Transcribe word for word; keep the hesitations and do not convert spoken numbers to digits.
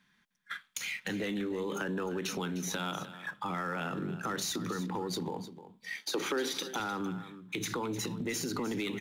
And then you will uh, know which ones uh, are um, are superimposable. So first, um, it's going to. This is going to be an